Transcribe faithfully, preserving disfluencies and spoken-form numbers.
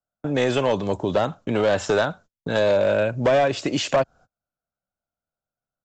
mezun oldum okuldan, üniversiteden. Ee, bayağı işte iş baş